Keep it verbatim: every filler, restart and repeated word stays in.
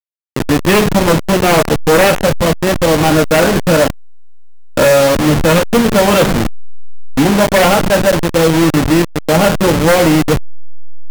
دې ملتونه په پوره شفافیت او امانتدارۍ سره متحدینو ته ورسوي. موږ به په هر ډګر کې دا ویلي دي چې که هر څوک غواړي